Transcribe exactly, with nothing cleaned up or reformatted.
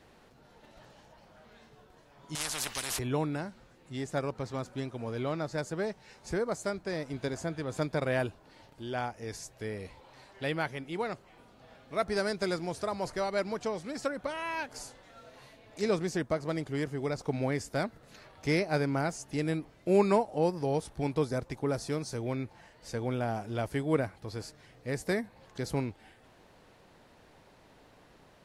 Y eso sí parece lona, y esta ropa es más bien como de lona, o sea, se ve se ve bastante interesante y bastante real la este la imagen. Y bueno, rápidamente les mostramos que va a haber muchos Mystery Packs. Y los Mystery Packs van a incluir figuras como esta, que además tienen uno o dos puntos de articulación según, según la, la figura. Entonces, este, que es un